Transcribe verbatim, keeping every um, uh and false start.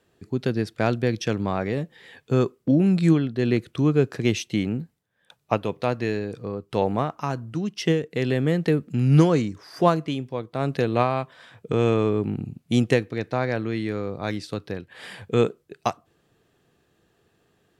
trecută despre Albert cel Mare, unghiul de lectură creștin adoptat de Toma aduce elemente noi, foarte importante la uh, interpretarea lui uh, Aristotel. Uh, a,